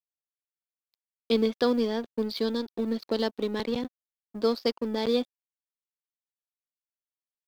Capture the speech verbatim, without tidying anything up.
En esta unidad funcionan una escuela primaria, dos secundarias